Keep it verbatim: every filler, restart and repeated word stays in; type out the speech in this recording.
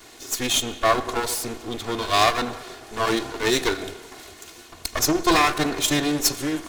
zwischen Baukosten und Honoraren neu regeln. Als Unterlagen stehen Ihnen zur